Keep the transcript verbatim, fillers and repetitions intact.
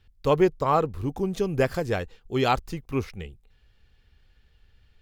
তবে তাঁর ভ্রূকূঞ্চন দেখা যায় ওই আর্থিক প্রশ্নেই